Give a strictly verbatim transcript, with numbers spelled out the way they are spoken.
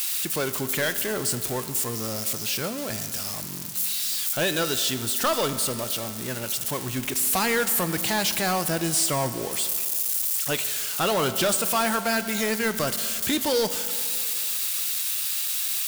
She played a cool character. It was important for the for the show, and um, I didn't know that she was troubling so much on the internet to the point where you'd get fired from the cash cow that is Star Wars. Like, I don't want to justify her bad behavior, but people